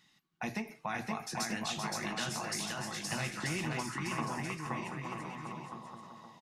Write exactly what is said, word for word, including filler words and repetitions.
I think Firefox extension already does this, and I created one for Chrome.